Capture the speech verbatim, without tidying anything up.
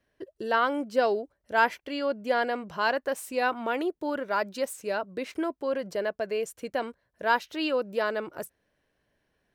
लाञ्जौ राष्ट्रियोद्यानं भारतस्य मणिपुर राज्यस्य बिष्णुपुर जनपदे स्थितं राष्ट्रियोद्यानम् अस्ति।